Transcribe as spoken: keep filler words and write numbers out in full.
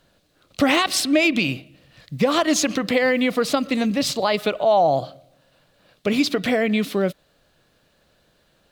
Perhaps, maybe, God isn't preparing you for something in this life at all, but he's preparing you for a